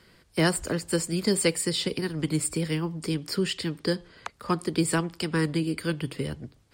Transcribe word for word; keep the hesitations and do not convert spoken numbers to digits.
Erst als das niedersächsische Innenministerium dem zustimmte, konnte die Samtgemeinde gegründet werden.